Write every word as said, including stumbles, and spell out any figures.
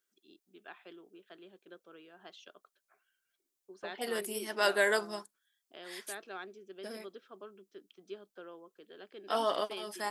دقيق بيبقى حلو، بيخليها كده طرية هشة اكتر. طب وساعات لو حلوة عندي دي، هبقى اه اجربها. اه آه، وساعات لو عندي زبادي تمام. بضيفها برضو بت- بتديها الطراوة كده، لكن ده مش اه اه اساسي.